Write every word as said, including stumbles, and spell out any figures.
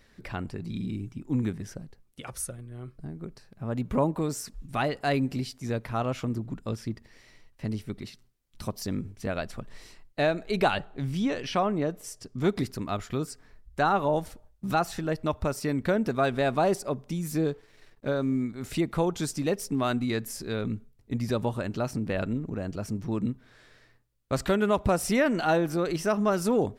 Kante, die, die Ungewissheit. Die Ups sein, ja. Na gut. Aber die Broncos, weil eigentlich dieser Kader schon so gut aussieht, fände ich wirklich trotzdem sehr reizvoll. Ähm, egal. Wir schauen jetzt wirklich zum Abschluss darauf, was vielleicht noch passieren könnte, weil wer weiß, ob diese ähm, vier Coaches die letzten waren, die jetzt ähm, in dieser Woche entlassen werden oder entlassen wurden. Was könnte noch passieren? Also, ich sag mal so,